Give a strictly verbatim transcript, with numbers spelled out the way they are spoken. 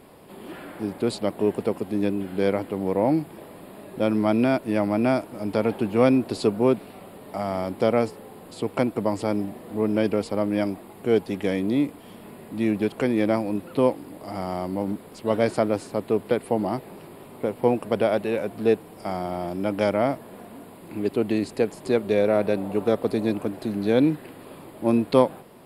Itu selaku Ketua Kontinjen Daerah Temburong, dan mana yang mana antara tujuan tersebut uh, antara Sukan Kebangsaan Brunei Darussalam yang ketiga ini diwujudkan ialah untuk uh, sebagai salah satu platform uh, platform kepada atlet-atlet uh, negara, iaitu di setiap-setiap daerah dan juga kontingen-kontingen untuk